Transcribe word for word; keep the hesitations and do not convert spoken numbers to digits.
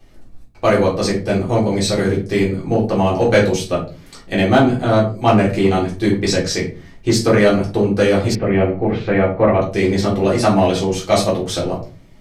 Pari vuotta sitten Hongkongissa ryhdyttiin muuttamaan opetusta enemmän Manner-Kiinan tyyppiseksi. Historian tunteja, historian kursseja korvattiin niin sanotulla isänmaallisuuskasvatuksella.